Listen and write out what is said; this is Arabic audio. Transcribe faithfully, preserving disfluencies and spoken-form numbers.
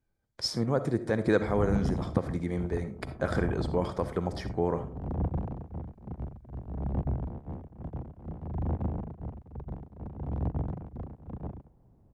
بس من وقت للتاني كده بحاول انزل اخطف لي جيمين بينج، اخر الاسبوع اخطف لي ماتش كوره.